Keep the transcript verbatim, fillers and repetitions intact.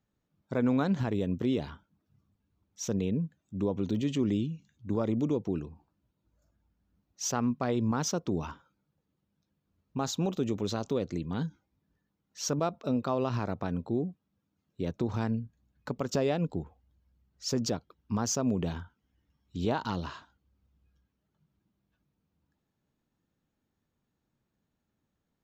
Renungan Harian Pria, Senin dua puluh tujuh Juli dua ribu dua puluh. Sampai masa tua. Mazmur tujuh puluh satu ayat lima. Sebab Engkaulah harapanku, ya Tuhan, kepercayaanku, sejak masa muda, ya Allah.